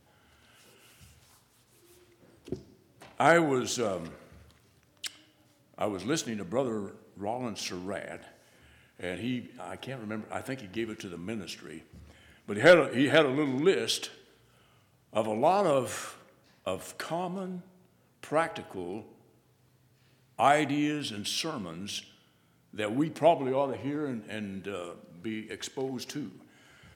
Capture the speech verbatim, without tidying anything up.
I was um, I was listening to Brother Rollins Surratt, and he I can't remember. I think he gave it to the ministry, but he had a, he had a little list of a lot of of common, practical ideas and sermons that we probably ought to hear and, and uh, be exposed to.